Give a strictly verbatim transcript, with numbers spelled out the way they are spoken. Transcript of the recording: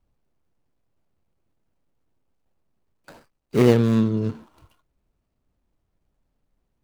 Em,